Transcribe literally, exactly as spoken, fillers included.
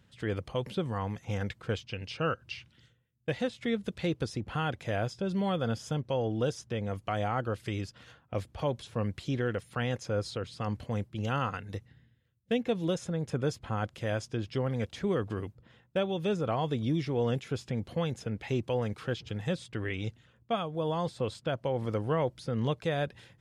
history of the popes of Rome and Christian Church. The History of the Papacy podcast is more than a simple listing of biographies of popes from Peter to Francis or some point beyond. Think of listening to this podcast as joining a tour group that will visit all the usual interesting points in papal and Christian history, but will also step over the ropes and look at